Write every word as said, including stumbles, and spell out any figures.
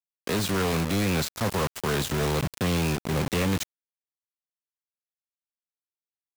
Israel and doing this cover-up for Israel and creating, you know, damage